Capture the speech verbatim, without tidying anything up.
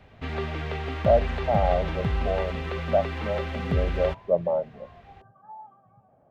Ed Kai was born in Chestnut, Diego, Romagna.